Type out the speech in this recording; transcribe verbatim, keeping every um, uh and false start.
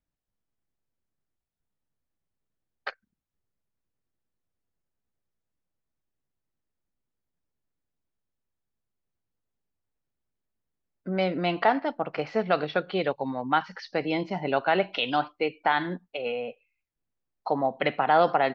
Me, me encanta porque eso es lo que yo quiero, como más experiencias de locales que no esté tan eh, como preparado para el